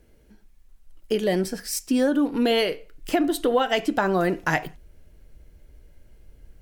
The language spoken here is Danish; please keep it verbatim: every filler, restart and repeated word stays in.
et eller andet, så stirrede du med kæmpe store, rigtig bange øjne. Ej,